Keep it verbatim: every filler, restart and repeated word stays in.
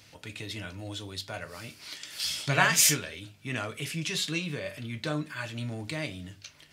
because, you know, more's always better, right? But yes. actually, you know, if you just leave it and you don't add any more gain,